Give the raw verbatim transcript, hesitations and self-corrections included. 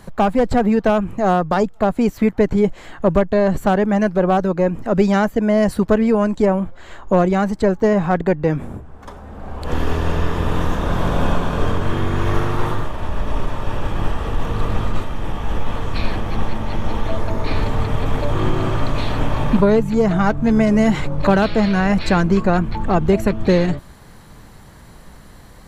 काफ़ी अच्छा व्यू था, बाइक काफ़ी स्पीड पे थी बट सारे मेहनत बर्बाद हो गए। अभी यहाँ से मैं सुपर व्यू ऑन किया हूँ और यहाँ से चलते हैं हाटगढ़ डैम। बॉयज़ ये हाथ में मैंने कड़ा पहना है चांदी का, आप देख सकते हैं।